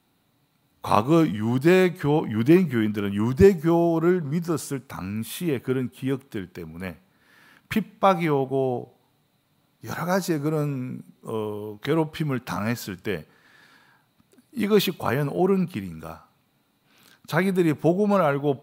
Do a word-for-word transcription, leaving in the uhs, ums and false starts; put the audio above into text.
과거 유대교, 유대인 교인들은 유대교를 믿었을 당시의 그런 기억들 때문에 핍박이 오고 여러 가지의 그런 어, 괴롭힘을 당했을 때 이것이 과연 옳은 길인가? 자기들이 복음을 알고